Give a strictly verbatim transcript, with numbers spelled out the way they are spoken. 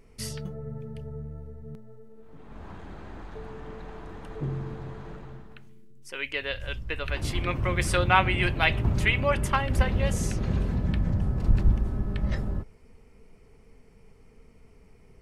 So we get a, a bit of achievement progress. So now we do it like three more times, I guess.